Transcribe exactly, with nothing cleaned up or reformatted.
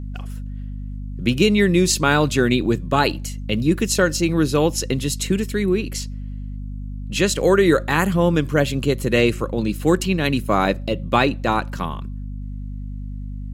Begin your new smile journey with Byte, and you could start seeing results in just two to three weeks. Just order your at-home impression kit today for only fourteen ninety-five dollars at byte dot com.